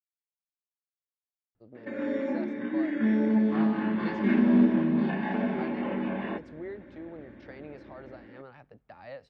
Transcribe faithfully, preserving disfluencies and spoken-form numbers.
Maybe excessive, but um, basically, I didn't, it's weird too when you're training as hard as I am and I have to diet.